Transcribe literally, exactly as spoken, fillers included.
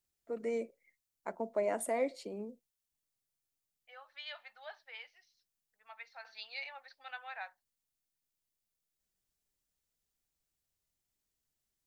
poder acompanhar certinho. Eu vi, eu vi duas vezes. Vi uma vez sozinha e uma vez com meu namorado.